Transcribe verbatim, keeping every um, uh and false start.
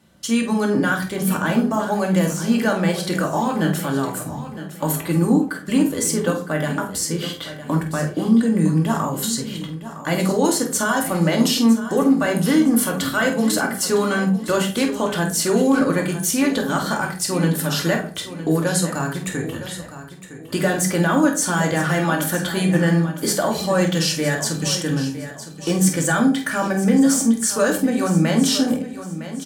Schiebungen nach den Vereinbarungen der Siegermächte geordnet verlaufen. Oft genug blieb es jedoch bei der Absicht und bei ungenügender Aufsicht. Eine große Zahl von Menschen wurden bei wilden Vertreibungsaktionen durch Deportation oder gezielte Racheaktionen verschleppt oder sogar getötet. Die ganz genaue Zahl der Heimatvertriebenen ist auch heute schwer zu bestimmen. Insgesamt kamen mindestens zwölf Millionen Menschen